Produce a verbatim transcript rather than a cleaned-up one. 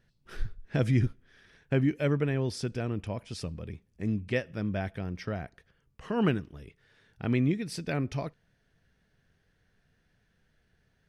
Have you have you ever been able to sit down and talk to somebody and get them back on track permanently? I mean, you could sit down and talk.